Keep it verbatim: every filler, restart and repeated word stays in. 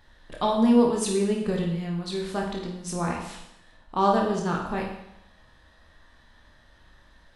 Only what was really good in him was reflected in his wife. All that was not quite